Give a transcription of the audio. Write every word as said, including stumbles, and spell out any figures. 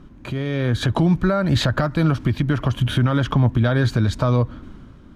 que se cumplan y se acaten los principios constitucionales como pilares del Estado